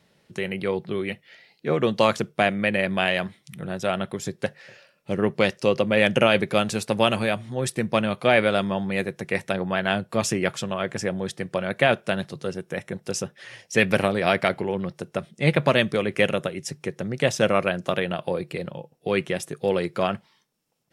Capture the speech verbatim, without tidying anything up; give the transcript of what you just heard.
niin joutui, joudun taaksepäin menemään, ja yleensä aina kun sitten rupeat tuolta meidän Drive-kansiosta vanhoja muistinpanoja kaivelemaan, mietin, että kehtaanko mä enää kasin jakson aikaisia muistinpanoja käyttää, niin totesin, että ehkä nyt tässä sen verran oli aikaa kulunut, että ehkä parempi oli kerrata itsekin, että mikä se Raren tarina oikein oikeasti olikaan.